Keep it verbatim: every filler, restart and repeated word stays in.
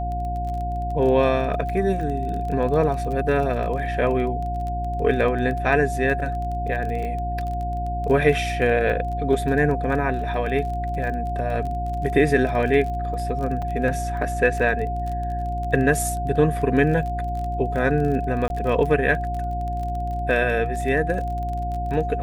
هو أكيد ال الموضوع العصبية ده وِحِش أوي و وال أو الانفعال الزيادة يعني وِحِش جسمانيًا وكمان على اللي حواليك، يعني أنت بتأذي اللي حواليك، خاصةً في ناس حساسة يعني الناس بتنفُر منّك، وكمان لمّا بتبقى over react آآ بزيادة ممكن